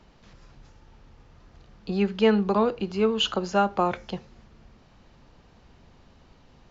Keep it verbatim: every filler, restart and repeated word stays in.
евген бро и девушка в зоопарке